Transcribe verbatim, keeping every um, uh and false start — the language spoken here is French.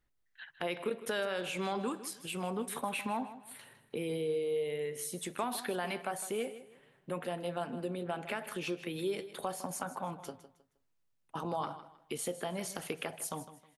Ah, écoute, euh, je m'en doute, je m'en doute franchement. Et si tu penses que l'année passée, donc l'année vingt deux mille vingt-quatre, je payais trois cent cinquante par mois. Et cette année, ça fait quatre cents.